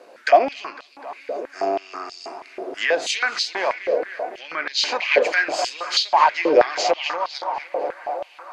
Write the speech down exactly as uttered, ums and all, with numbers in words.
等等，嗯，也坚持了我们的十大全词、十八金刚、十八罗汉。